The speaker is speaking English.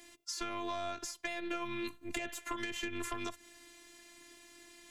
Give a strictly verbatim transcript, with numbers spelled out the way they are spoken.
So, uh, Spandom gets permission from the